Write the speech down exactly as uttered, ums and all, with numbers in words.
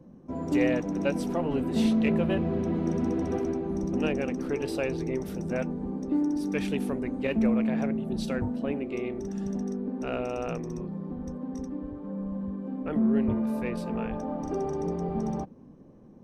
dead, but that's probably the shtick of it. I'm not gonna criticize the game for that, especially from the get-go. Like, I haven't even started playing the game. Um, I'm ruining the face, am I?